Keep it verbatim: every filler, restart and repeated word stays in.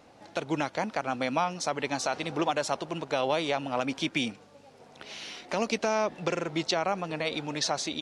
tergunakan karena memang sampai dengan saat ini belum ada satupun pegawai yang mengalami kipi. Kalau kita berbicara mengenai imunisasi